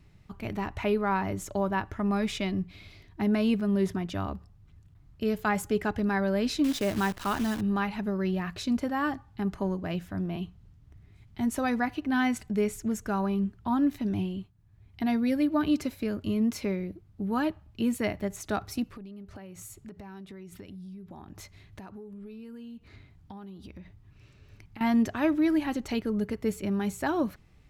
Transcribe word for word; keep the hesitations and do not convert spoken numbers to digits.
I'll get that pay rise or that promotion. I may even lose my job. If I speak up in my relationship, my partner might have a reaction to that and pull away from me. And so I recognized this was going on for me. And I really want you to feel into what is it that stops you putting in place the boundaries that you want, that will really honor you. And I really had to take a look at this in myself.